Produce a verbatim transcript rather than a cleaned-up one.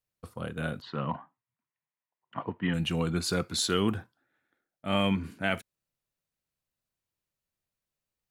stuff like that. So I hope you enjoy this episode. Um, after